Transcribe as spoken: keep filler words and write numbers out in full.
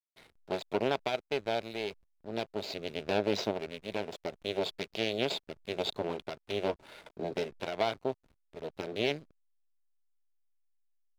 pues por una parte darle una posibilidad de sobrevivir a los partidos pequeños, partidos como el Partido del Trabajo, pero también